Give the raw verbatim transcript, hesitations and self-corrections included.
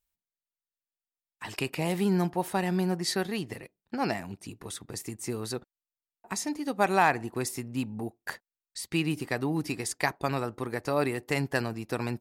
Al che Kevin non può fare a meno di sorridere. Non è un tipo superstizioso. Ha sentito parlare di questi Dybbuk, spiriti caduti che scappano dal purgatorio e tentano di tormentare